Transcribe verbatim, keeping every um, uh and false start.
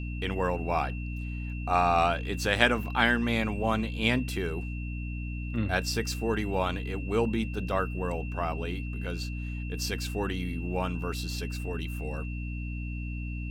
in worldwide. Uh, it's ahead of Iron Man one and two mm. at six forty-one. It will beat The Dark World probably because it's six forty-one versus six forty-four.